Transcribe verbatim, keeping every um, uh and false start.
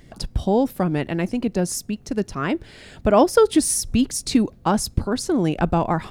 to pull from it. And I think it does speak to the time, but also just speaks to us personally about our